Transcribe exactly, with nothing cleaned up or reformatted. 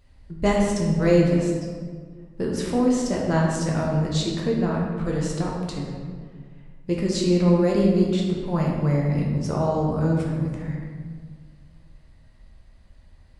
best and bravest, but was forced at last to own that she could not put a stop to it, because she had already reached the point where it was all over with her.